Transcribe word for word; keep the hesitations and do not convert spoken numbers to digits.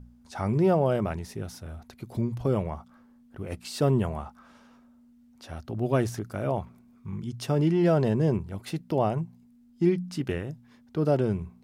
장르 영화에 많이 쓰였어요. 특히 공포 영화, 그리고 액션 영화. 자, 또 뭐가 있을까요? 음, 이천일 년에는 역시 또한 일 집에 또 다른